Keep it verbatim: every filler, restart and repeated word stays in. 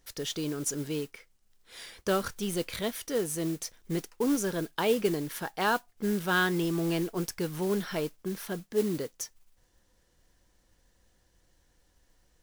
Kräfte stehen uns im Weg. Doch diese Kräfte sind mit unseren eigenen vererbten Wahrnehmungen und Gewohnheiten verbündet.